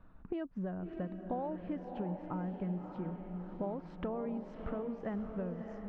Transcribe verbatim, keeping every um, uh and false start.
We observe that all histories are against you, all stories, prose and verse,